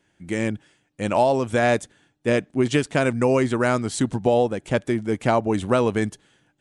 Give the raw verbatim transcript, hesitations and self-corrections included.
again, and all of that, that was just kind of noise around the Super Bowl that kept the, the Cowboys relevant.